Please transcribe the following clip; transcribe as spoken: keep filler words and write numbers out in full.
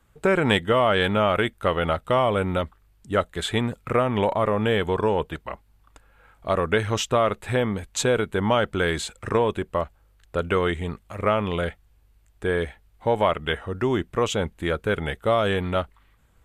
Terne gae naa rikkavena kaalenna, jakkeshin ranlo aro nevo rootipa. Aro deho start hem certe my place rootipa, ta doihin ranle te hovardeho dui prosenttia terne gaenna,